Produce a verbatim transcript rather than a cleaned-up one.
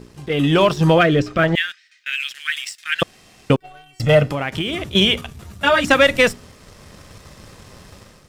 de Lords Mobile España. Los Mobile Hispanos lo podéis ver por aquí. Y ahora vais a ver que es